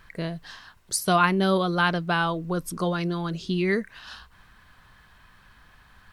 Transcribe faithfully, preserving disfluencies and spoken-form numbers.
So I know a lot about what's going on here.